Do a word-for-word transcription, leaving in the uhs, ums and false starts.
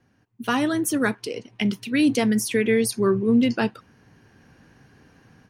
Violence erupted, and three demonstrators were wounded by police.